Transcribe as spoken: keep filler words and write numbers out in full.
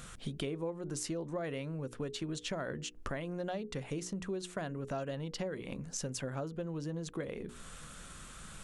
He gave over the sealed writing with which he was charged, praying the knight to hasten to his friend without any tarrying, since her husband was in his grave.